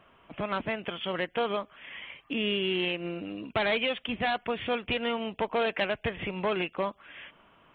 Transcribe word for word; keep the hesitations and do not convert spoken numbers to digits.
zona centro sobre todo, y para ellos quizá pues Sol tiene un poco de carácter simbólico,